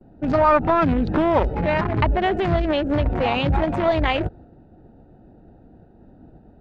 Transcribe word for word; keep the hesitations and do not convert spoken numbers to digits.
It was a lot of fun. It was cool. Yeah, I thought it was a really amazing experience. It's really nice.